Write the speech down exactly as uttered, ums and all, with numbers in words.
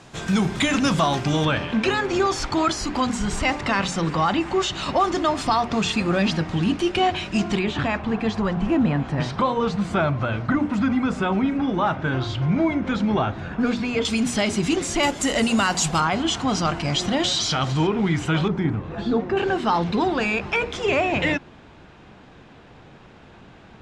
No Carnaval de Lolé. Grandioso curso com dezassete carros alegóricos, onde não faltam os figurões da política e três réplicas do antigamente. Escolas de samba, grupos de animação e mulatas, muitas mulatas. Nos dias vinte e seis e vinte e sete, animados bailes com as orquestras Chave de Ouro e Seis Latinos. No Carnaval de Lolé é que é! é...